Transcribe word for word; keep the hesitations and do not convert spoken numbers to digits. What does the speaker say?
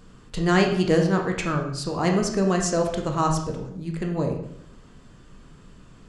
Tonight he does not return, so I must go myself to the hospital. You can wait.